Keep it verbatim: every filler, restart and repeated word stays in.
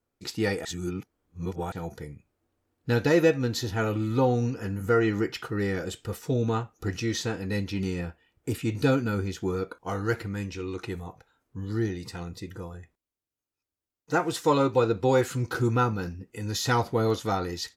sixty-eight Azul White helping. Now, Dave Edmunds has had a long and very rich career as performer, producer and engineer. If you don't know his work, I recommend you look him up. Really talented guy. That was followed by The Boy from Cwmaman in the South Wales Valleys,